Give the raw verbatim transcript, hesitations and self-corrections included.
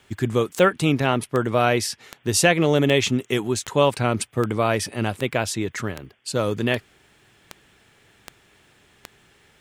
You could vote thirteen times per device. The second elimination, it was twelve times per device, and I think I see a trend. So the next...